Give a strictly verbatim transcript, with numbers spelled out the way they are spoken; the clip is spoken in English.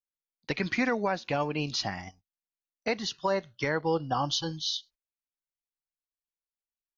The computer was going insane. It displayed garbled nonsense.